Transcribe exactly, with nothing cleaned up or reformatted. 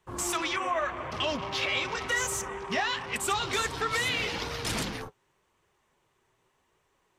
So you're okay with this? Yeah, it's all good for me!